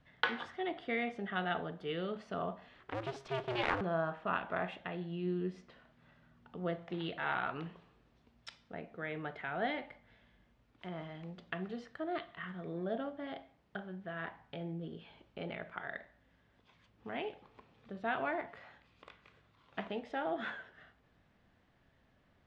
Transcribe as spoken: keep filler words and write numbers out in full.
I'm just kind of curious in how that would do. So I'm just taking it on the flat brush I used with the um, like gray metallic, and I'm just gonna add a little bit of that in the inner part, right? Does that work? I think so.